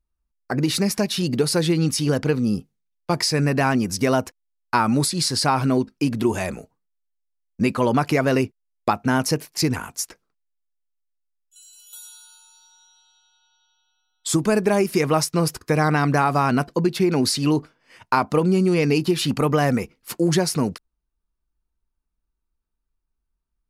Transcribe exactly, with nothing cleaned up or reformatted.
A když nestačí k dosažení cíle první, pak se nedá nic dělat a musí se sáhnout i k druhému. Niccolo Machiavelli, patnáct set třináct. Superdrive je vlastnost, která nám dává nadobyčejnou sílu a proměňuje nejtěžší problémy v úžasnou